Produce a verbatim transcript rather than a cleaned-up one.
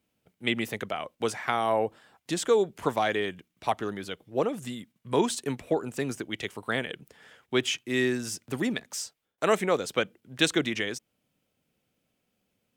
made me think about was how disco provided popular music one of the most important things that we take for granted, which is the remix. I don't know if you know this, but disco D Js,